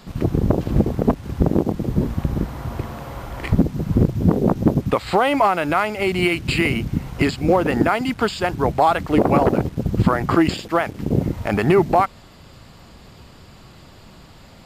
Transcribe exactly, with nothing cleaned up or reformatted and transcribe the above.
The frame on a nine eighty-eight G is more than ninety percent robotically welded for increased strength, and the new box